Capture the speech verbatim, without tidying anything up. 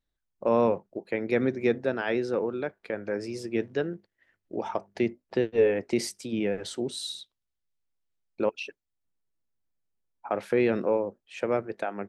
اه وكان جامد جدا، عايز اقول لك كان لذيذ جدا. وحطيت آه، تيستي آه، صوص. لو ش- حرفيا اه شبه بتاع